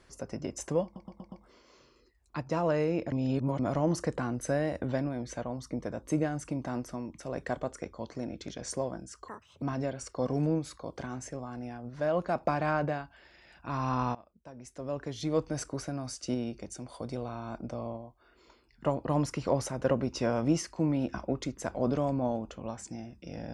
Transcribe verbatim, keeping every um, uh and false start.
v podstate detstvo. A ďalej my rómske tance, venujem sa rómskym, teda cigánskym tancom celej Karpatskej kotliny, čiže Slovensko, Maďarsko, Rumunsko, Transylvánia, veľká paráda a takisto veľké životné skúsenosti, keď som chodila do rómskych osad robiť výskumy a učiť sa od Rómov, čo vlastne je